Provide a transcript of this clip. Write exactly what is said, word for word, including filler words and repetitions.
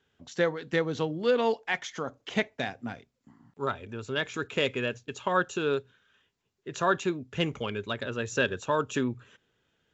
There, there was a little extra kick that night. Right. There was an extra kick, and that's it's hard to it's hard to pinpoint it. Like as I said, it's hard to